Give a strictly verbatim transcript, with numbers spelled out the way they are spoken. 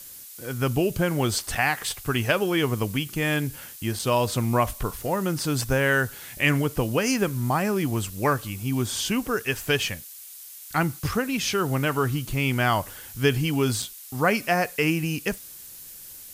the bullpen was taxed pretty heavily over the weekend. You saw some rough performances there. And with the way that Miley was working, he was super efficient. I'm pretty sure whenever he came out that he was right at eighty, if